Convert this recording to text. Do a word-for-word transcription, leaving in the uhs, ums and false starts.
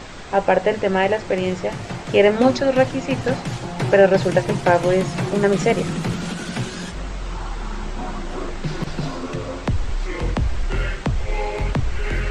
aparte del tema de la experiencia, quieren muchos requisitos, pero resulta que el pago es una miseria.